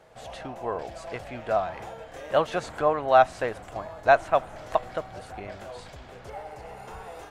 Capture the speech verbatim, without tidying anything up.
two worlds if you die. It'll just go to the last save point. That's how fucked up this game is.